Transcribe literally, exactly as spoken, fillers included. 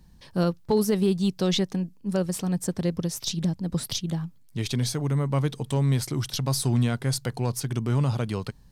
Pouze vědí to, že ten velvyslanec se tady bude střídat nebo střídá. Ještě než se budeme bavit o tom, jestli už třeba jsou nějaké spekulace, kdo by ho nahradil, tak